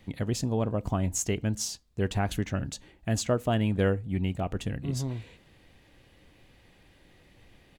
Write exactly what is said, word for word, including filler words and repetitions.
every single one of our clients' statements, their tax returns, and start finding their unique opportunities. Mm-hmm.